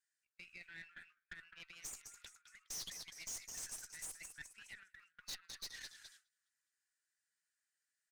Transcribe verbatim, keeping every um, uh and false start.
you know, and, and maybe it's extremely basic, this is the best thing might be, and, and